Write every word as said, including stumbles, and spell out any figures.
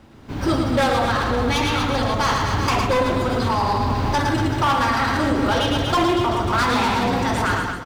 คือเดินลงมาคุณแม่ทักเลยว่าแบบแต่งตัวเหมือนคนท้องแต่คือตอนนั้นคือหนูก็รีบต้องรีบออกจากบ้านแล้วเพราะมันจะสั่น